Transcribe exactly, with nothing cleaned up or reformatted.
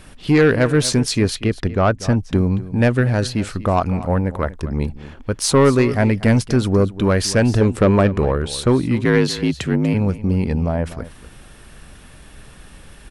Here, ever since he escaped the God-sent doom, never has he forgotten or neglected me. But sorely and against his will do I send him from my doors, so eager is he to remain with me in my affliction.